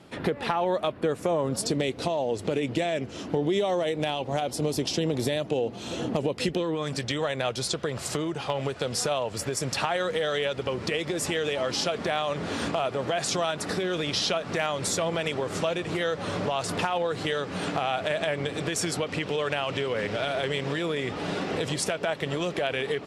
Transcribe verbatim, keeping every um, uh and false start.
could power up their phones to make calls. But again, where we are right now, perhaps the most extreme example of what people are willing to do right now just to bring food home with themselves. This entire area, the bodegas here, they are shut down. Uh, the restaurants clearly shut down. So many were flooded here, lost power here, uh, and this is what people are now doing. Uh, I mean, really, if you step back and you look at it, it